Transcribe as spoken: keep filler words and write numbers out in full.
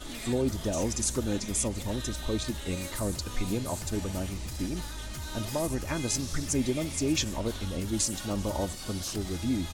Floyd Dell's discriminating assault upon it is quoted in Current Opinion, October nineteen fifteen, and Margaret Anderson prints a denunciation of it in a recent number of The Little Review.